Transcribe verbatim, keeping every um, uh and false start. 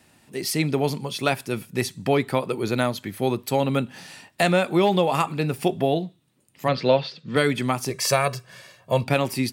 It seemed there wasn't much left of this boycott that was announced before the tournament. Emma, we all know what happened in the football. France lost. Very dramatic, sad, on penalties.